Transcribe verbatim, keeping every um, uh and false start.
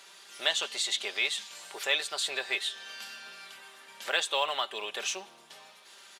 μέσω της συσκευής που θέλεις να συνδεθείς. Βρες το όνομα του router σου